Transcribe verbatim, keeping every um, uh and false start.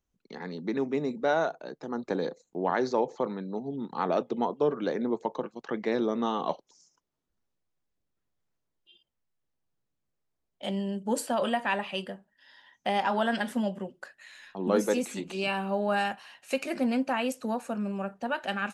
يعني بيني وبينك بقى تمن تلاف، وعايز اوفر منهم على قد ما اقدر، لان بفكر الفتره الجايه اللي انا اخطب. ان بص هقول لك على حاجه. آه، اولا الف مبروك. الله بص يا يبارك سيدي، فيكي. هو فكره ان انت عايز توفر من مرتبك، انا عارفه